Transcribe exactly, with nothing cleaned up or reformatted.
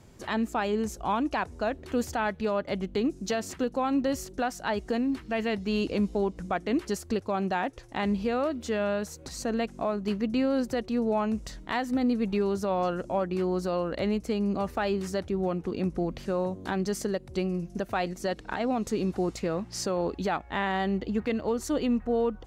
and files on CapCut to start your editing. Just click on this plus icon right at the import button. Just click on that, and here just select all the videos that you want, as many videos or audios or anything or files that you want to import here. I'm just selecting the files that I want to import here. So yeah, and you can also import